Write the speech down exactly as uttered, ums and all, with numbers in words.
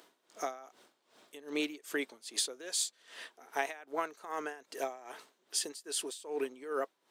uh, intermediate frequency. So this, I had one comment, uh, since this was sold in Europe,